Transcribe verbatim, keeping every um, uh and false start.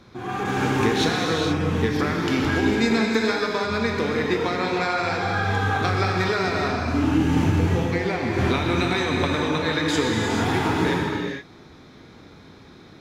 Kay Sharon, kay Frankie, kung hindi natin lalabanan ito, edi parang uh, akala nila okay lang. Lalo na ngayon, panahon ng eleksyon.